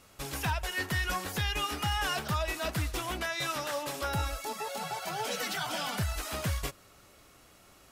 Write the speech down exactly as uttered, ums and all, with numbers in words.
صبر دلم سر اومد آیناتی تو نیومد.